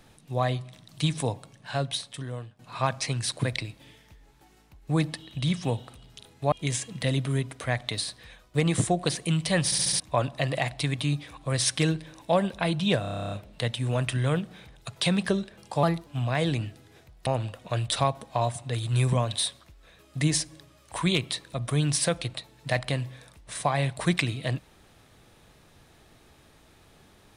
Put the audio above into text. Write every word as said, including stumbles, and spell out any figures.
Why deep work helps to learn hard things quickly. With deep work, what is deliberate practice? When you focus intensely on an activity or a skill or an idea that you want to learn, a chemical called myelin formed on top of the neurons. This creates a brain circuit that can fire quickly and